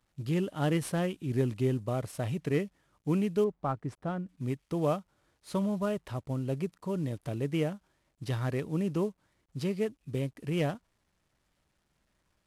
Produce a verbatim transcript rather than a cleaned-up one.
ᱜᱮᱞᱟᱨᱮᱥᱟᱭ ᱤᱨᱟᱹᱞᱜᱮᱞ ᱵᱟᱨ ᱥᱟᱹᱦᱤᱛ ᱨᱮ ᱩᱱᱤ ᱫᱚ ᱯᱟᱠᱤᱥᱛᱷᱟᱱ ᱢᱤᱫ ᱛᱚᱣᱟ ᱥᱚᱢᱚᱵᱟᱭ ᱛᱷᱟᱯᱚᱱ ᱞᱟᱹᱜᱤᱫ ᱠᱚ ᱱᱮᱣᱛᱟ ᱞᱮᱫᱮᱭᱟ, ᱡᱟᱦᱟᱸᱨᱮ ᱩᱱᱤ ᱫᱚ ᱡᱮᱜᱮᱫ ᱵᱮᱝᱠ ᱨᱮᱭᱟᱜ